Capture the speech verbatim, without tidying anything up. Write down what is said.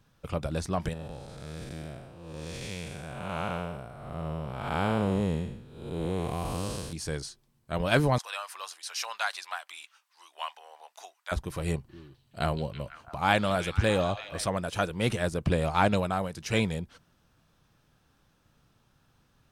the club that let's lump in. He says, and well, everyone's got their own philosophy. So Sean Dyche's might be route one, boom, boom, cool. That's good for him mm. and whatnot. But I know as a player or someone that tries to make it as a player, I know when I went to training,